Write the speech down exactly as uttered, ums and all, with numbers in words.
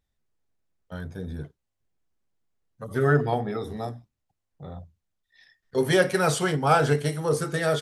Ah, entendi. Para ver o irmão mesmo, né? É. Eu vi aqui na sua imagem aqui que você tem, acho